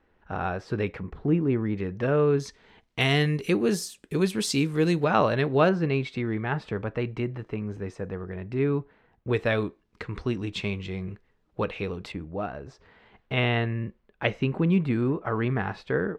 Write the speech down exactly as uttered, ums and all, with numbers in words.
Uh, so they completely redid those, and it was it was received really well. And it was an H D remaster, but they did the things they said they were going to do without completely changing what Halo two was. And I think when you do a remaster